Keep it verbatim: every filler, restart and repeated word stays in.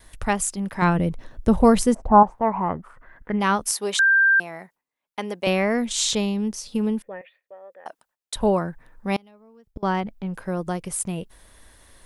pressed and crowded. The horses tossed their heads, the knout swished in the air, and the bare, shamed human flesh swelled up, tore, ran over with blood, and curled like a snake.